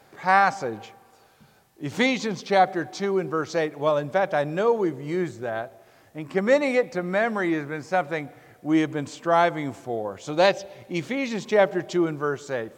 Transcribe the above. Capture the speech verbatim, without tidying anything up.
passage, Ephesians chapter two and verse eight. Well, in fact, I know we've used that, and committing it to memory has been something we have been striving for. So that's Ephesians chapter two and verse eight.